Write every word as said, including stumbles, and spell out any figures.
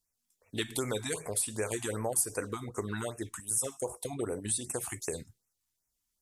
L'hebdomadaire considère également cet album comme l'un des plus importants de la musique africaine.